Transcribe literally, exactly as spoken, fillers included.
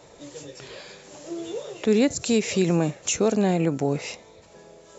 турецкие фильмы черная любовь